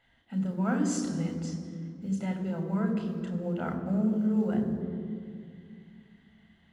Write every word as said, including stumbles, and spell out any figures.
And the worst of it is that we are working toward our own ruin.